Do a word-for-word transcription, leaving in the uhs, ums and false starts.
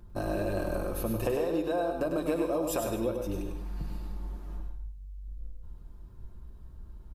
آه فمتهيألي ده ده مجاله اوسع دلوقتي يعني.